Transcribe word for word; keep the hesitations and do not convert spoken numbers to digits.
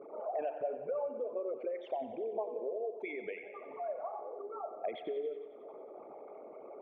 En een geweldige reflex van doelman Rolf Pierbeek. Hij speelde